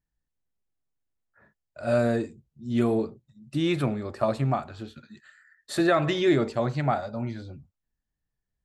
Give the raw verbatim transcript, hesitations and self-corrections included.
呃，有第一种有条形码的是什么？世界上第一个有条形码的东西是什么？